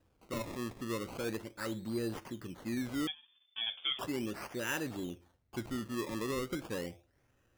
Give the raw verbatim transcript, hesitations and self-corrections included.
So seems to be able to throw different ideas to confuse you. Seeing the strategy to confuse you on the infantry.